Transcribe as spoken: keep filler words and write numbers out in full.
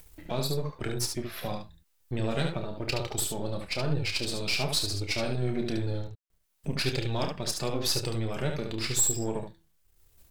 базових принципів ФА. Міларепа на початку свого навчання ще залишався звичайною людиною. Учитель Марпа ставився до Міларепи дуже суворо.